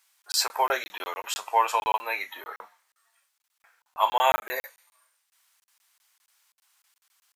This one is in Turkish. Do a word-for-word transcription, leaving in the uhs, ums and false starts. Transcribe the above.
spora gidiyorum, spor salonuna gidiyorum. Ama abi